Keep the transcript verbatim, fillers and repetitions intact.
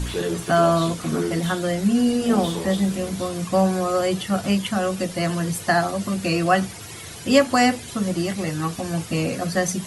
he estado como que alejando de mí o te has sentido un poco incómodo, he hecho, he hecho algo que te haya molestado, porque igual ella puede sugerirle, ¿no? Como que, o sea, si